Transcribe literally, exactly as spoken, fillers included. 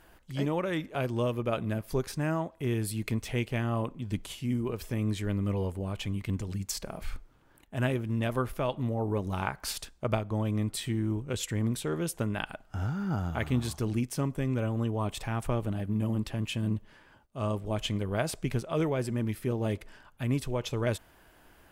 You know what I, I love about Netflix now is you can take out the queue of things you're in the middle of watching. You can delete stuff. And I have never felt more relaxed about going into a streaming service than that. Ah. I can just delete something that I only watched half of and I have no intention of watching the rest, because otherwise it made me feel like I need to watch the rest.